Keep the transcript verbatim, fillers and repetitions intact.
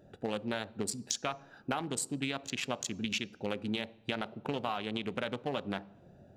odpoledne do zítřka nám do studia přišla přiblížit kolegyně Jana Kuklová. Jani, dobré dopoledne.